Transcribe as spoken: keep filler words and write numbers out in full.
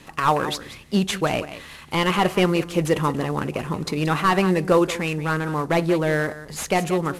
hours each way. And I had a family of kids at home that I wanted to get home to. You know, having the GO train run on a more regular schedule, more